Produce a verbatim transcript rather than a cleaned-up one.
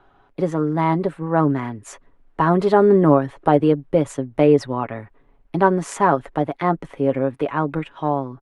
It is a land of romance, bounded on the north by the abyss of Bayswater, and on the south by the amphitheatre of the Albert Hall.